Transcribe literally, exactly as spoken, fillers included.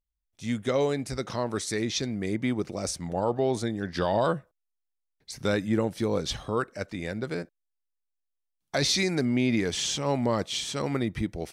Do you go into the conversation maybe with less marbles in your jar so that you don't feel as hurt at the end of it? I see in the media so much, so many people